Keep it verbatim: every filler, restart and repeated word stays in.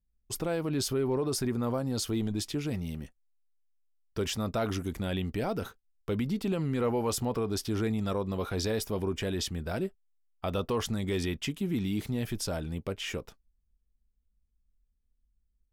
устраивали своего рода соревнования своими достижениями. Точно так же, как на Олимпиадах, победителям мирового смотра достижений народного хозяйства вручались медали, а дотошные газетчики вели их неофициальный подсчет.